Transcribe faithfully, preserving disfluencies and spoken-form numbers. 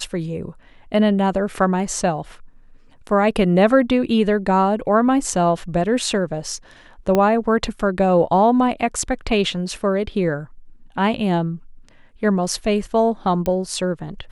for you, and another for myself. For I can never do either God or myself better service, though I were to forego all my expectations for it here. I am your most faithful, humble servant.